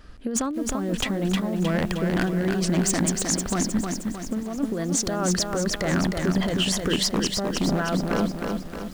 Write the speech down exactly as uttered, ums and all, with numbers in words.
He was on the point of turning homeward with an unreasoning sense of disappointment when one of Lynn's dogs broke down through the hedge spruces, barking loudly.